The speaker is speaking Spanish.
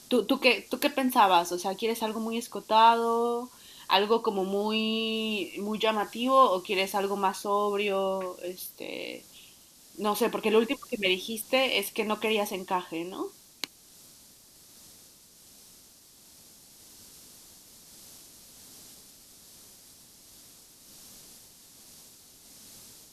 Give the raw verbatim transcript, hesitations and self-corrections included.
¿Tú, tú qué, tú qué pensabas? O sea, ¿quieres algo muy escotado? ¿Algo como muy, muy llamativo? ¿O quieres algo más sobrio? Este, no sé, porque lo último que me dijiste es que no querías encaje, ¿no?